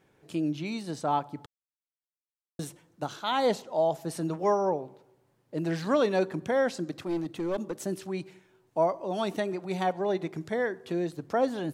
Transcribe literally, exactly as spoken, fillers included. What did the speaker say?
King Jesus occupied is the highest office in the world. And there's really no comparison between the two of them. But since we are, the only thing that we have really to compare it to is the presidency,